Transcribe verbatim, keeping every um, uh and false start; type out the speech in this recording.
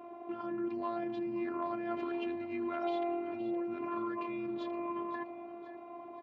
one hundred lives a year on average in the U S, more than hurricanes.